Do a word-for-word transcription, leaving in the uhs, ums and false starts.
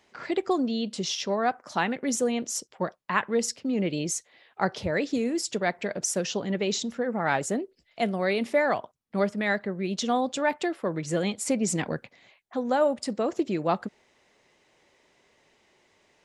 critical need to shore up climate resilience for at-risk communities are Carrie Hughes, Director of Social Innovation for Verizon, and Lorian Farrell, North America Regional Director for Resilient Cities Network. Hello to both of you. Welcome.